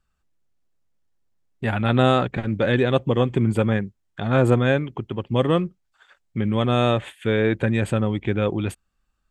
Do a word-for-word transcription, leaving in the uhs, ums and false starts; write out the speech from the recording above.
يعني انا كان بقالي، انا اتمرنت من زمان. يعني انا زمان كنت بتمرن من وانا في تانية ثانوي كده، اولى